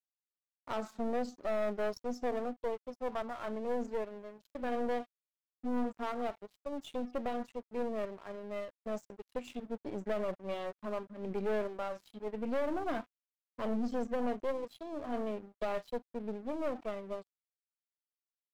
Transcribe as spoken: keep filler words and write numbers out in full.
Aslında e, doğrusunu söylemek gerekirse bana anime izliyorum demişti. Ben de hmm, falan yapmıştım. Çünkü ben çok bilmiyorum anime nasıl bir tür. Çünkü hiç izlemedim yani. Tamam hani biliyorum, bazı şeyleri biliyorum ama hani hiç izlemediğim için hani gerçek bir bilgim yok yani.